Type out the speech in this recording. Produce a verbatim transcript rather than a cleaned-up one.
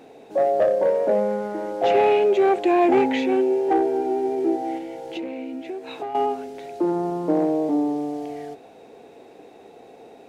Change of direction, change of heart.